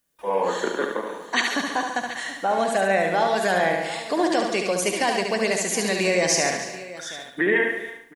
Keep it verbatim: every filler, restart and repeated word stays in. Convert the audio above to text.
Oh, ¿qué te pasa? Vamos a ver, vamos a ver. ¿Cómo está usted, concejal, después de la sesión del día de ayer? Bien,